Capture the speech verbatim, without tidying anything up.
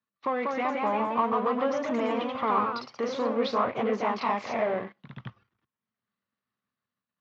For example, on the Windows command prompt, this will result in a syntax error.